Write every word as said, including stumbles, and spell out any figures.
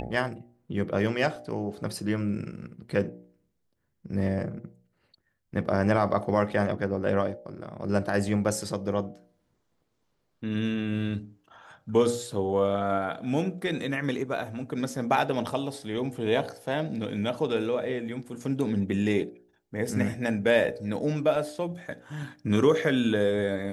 يعني يبقى يوم يخت وفي نفس اليوم كده ن- نبقى نلعب اكوا بارك يعني او كده، ولا ايه رأيك؟ ولا ولا انت عايز يوم بس صد رد؟ مم. بص، هو ممكن نعمل ايه بقى؟ ممكن مثلا بعد ما نخلص اليوم في اليخت، فاهم، ن- ناخد اللي هو ايه اليوم في الفندق من بالليل، بحيث ان امم. احنا نبات نقوم بقى الصبح نروح ال